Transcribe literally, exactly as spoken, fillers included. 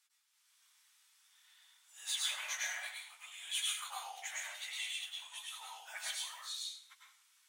This rail track would be used for coal transportation to boost coal exports.